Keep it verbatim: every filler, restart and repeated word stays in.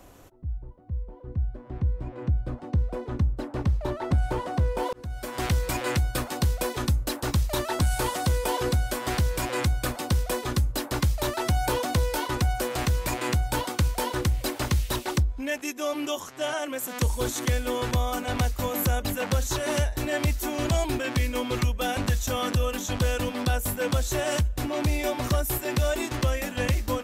ندیدم دختر مثل تو خوشگل و با نمک و سبزه باشه، نمیتونم ببینم رو بند چادرشو بروم بسته باشه. ما میام خواستگاریت با یه ریبون